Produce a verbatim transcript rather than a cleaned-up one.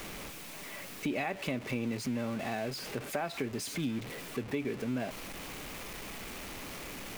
The ad campaign is known as "The faster the speed, the bigger the mess."